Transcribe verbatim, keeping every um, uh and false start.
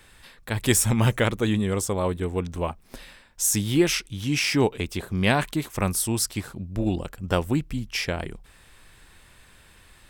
как и сама карта Universal Audio Vault два. Съешь еще этих мягких французских булок, да выпей чаю.